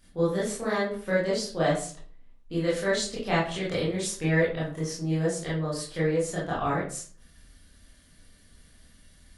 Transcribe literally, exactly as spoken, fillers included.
Will this land furthest west be the first to capture the inner spirit of this newest and most curious of the arts?